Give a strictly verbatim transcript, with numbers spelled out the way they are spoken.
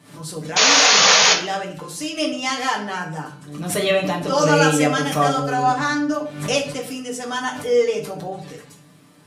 Nosotras ni laven, cocinen ni hagan nada. No se lleven tanto. Toda la semana he estado trabajando. Este fin de semana le tocó a usted.